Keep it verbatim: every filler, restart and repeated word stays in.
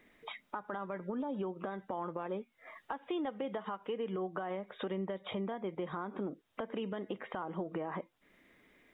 ਆਪਣਾ ਵਡਮੁੱਲਾ ਯੋਗਦਾਨ ਪਾਉਣ ਵਾਲੇ अस्सी नब्बे दहाके ਦੇ ਲੋਕ ਗਾਇਕ ਸੁਰਿੰਦਰ ਛਿੰਦਾ ਦੇ ਦੇਹਾਂਤ ਨੂੰ ਤਕਰੀਬਨ ਇੱਕ ਸਾਲ ਹੋ ਗਿਆ ਹੈ।